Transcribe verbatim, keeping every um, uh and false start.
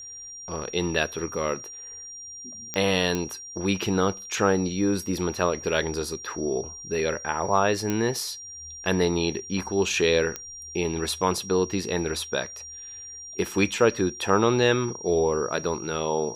uh, in that regard. And we cannot try and use these metallic dragons as a tool. They are allies in this, and they need equal share in responsibilities and respect. If we try to turn on them, or I don't know,